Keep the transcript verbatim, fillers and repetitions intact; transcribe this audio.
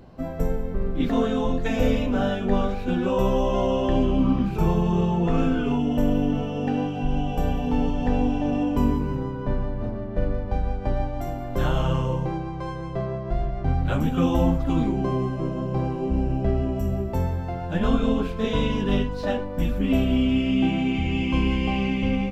Before you came, I was alone, so alone. Now, now we go to you. I know your spirit set me free.